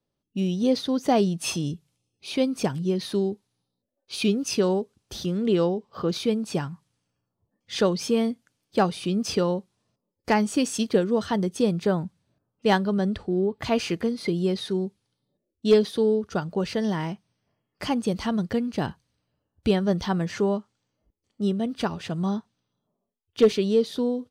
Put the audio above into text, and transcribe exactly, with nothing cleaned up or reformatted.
与耶稣在一起，宣讲耶稣，寻求、停留和宣讲。首先要寻求，感谢洗者若翰的见证，两个门徒开始跟随耶稣。耶稣转过身来，看见他们跟着，便问他们说：“你们找什么？”这是耶稣